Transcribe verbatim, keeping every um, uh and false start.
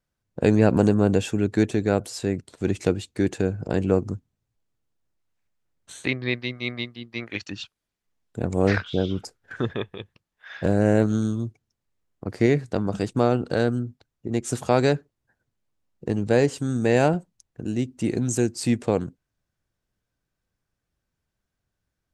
Irgendwie hat man immer in der Schule Goethe gehabt, deswegen würde ich, glaube ich, Goethe einloggen. Ding, ding, ding, ding, ding, ding, ding, richtig. Jawohl, sehr gut. Ähm, okay, dann mache ich mal ähm, die nächste Frage. In welchem Meer liegt die Insel Zypern?